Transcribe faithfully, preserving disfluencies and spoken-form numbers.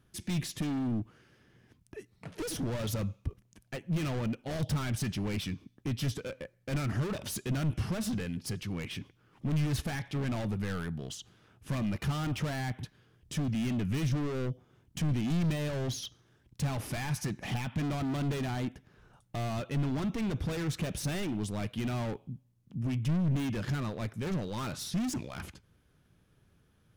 speaks to this was a you know an all-time situation. It's just a, an unheard of, an unprecedented situation when you just factor in all the variables from the contract to the individual to the emails to how fast it happened on Monday night. Uh, and the one thing the players kept saying was like, you know, we do need to kind of like, there's a lot of season left.